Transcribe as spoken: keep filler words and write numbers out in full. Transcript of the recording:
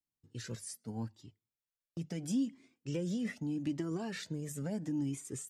і жорстокі. І тоді для їхньої бідолашної зведеної сестри